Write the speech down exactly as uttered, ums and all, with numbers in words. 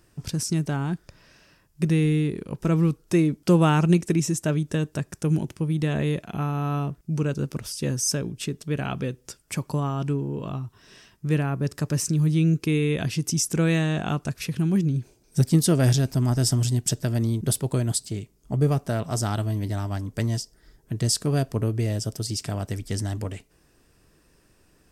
Přesně tak. Kdy opravdu ty továrny, které si stavíte, tak tomu odpovídají a budete prostě se učit vyrábět čokoládu a vyrábět kapesní hodinky a šicí stroje a tak všechno možný. Zatímco ve hře to máte samozřejmě přetavený do spokojenosti obyvatel a zároveň vydělávání peněz, v deskové podobě za to získáváte vítězné body.